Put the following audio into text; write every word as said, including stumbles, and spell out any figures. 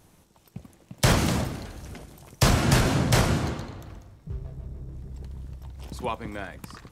Swapping mags.